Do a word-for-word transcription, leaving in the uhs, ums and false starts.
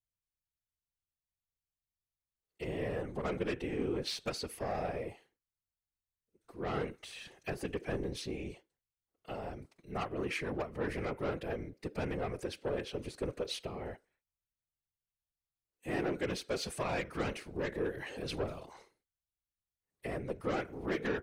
And what I'm going to do is specify Grunt as a dependency. I'm not really sure what version of Grunt I'm depending on at this point, so I'm just going to put star. And I'm going to specify Grunt rigor as well. And the Grunt rigor